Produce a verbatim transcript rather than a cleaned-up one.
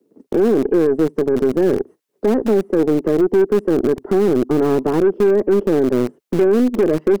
and irresistible desserts. Start by saving thirty-three percent with Prime on all body care and candles. Then get a